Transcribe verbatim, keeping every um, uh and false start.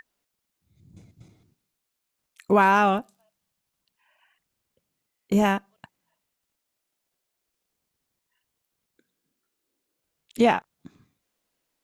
Wow. Ja, ja.